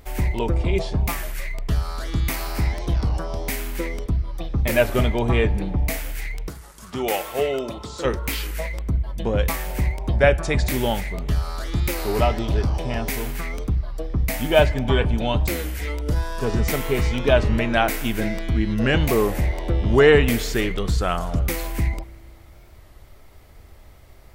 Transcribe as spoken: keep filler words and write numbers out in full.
location. And that's gonna go ahead and do a whole search. But that takes too long for me. So what I'll do is hit cancel. You guys can do that if you want to, because in some cases you guys may not even remember where you saved those sounds.